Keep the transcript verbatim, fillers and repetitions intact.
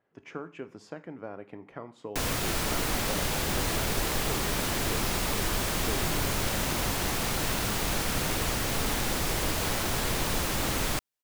The Church of the Second Vatican Council